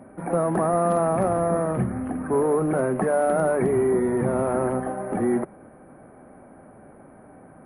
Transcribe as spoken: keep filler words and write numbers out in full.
समा हो न जाए।